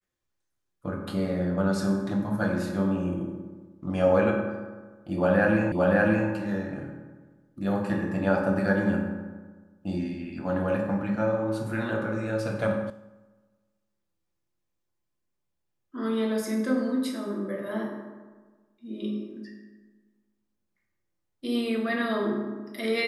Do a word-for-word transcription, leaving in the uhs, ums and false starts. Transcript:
porque, bueno, hace un tiempo falleció mi, mi abuelo. Igual es alguien, igual es alguien que, digamos que le tenía bastante cariño. Y, bueno, igual es complicado sufrir una pérdida cercana. Oye, lo siento mucho, en verdad. Y, y bueno, eh,